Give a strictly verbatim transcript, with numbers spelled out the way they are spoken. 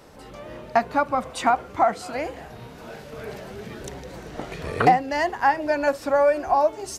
a cup of chopped parsley. Okay. And then I'm going to throw in all these